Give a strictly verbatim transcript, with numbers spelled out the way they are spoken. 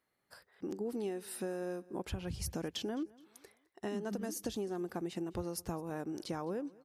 głównie w obszarze historycznym. Natomiast też nie zamykamy się na pozostałe działy.